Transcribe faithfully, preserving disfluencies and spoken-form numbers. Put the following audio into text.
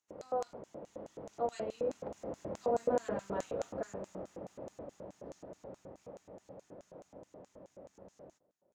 ก็เอาไว้เอาไว้มาใหม่แล้วกัน